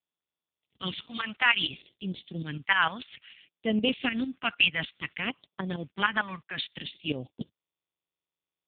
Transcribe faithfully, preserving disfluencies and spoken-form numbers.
Els comentaris instrumentals també fan un paper destacat en el pla de l'orquestració.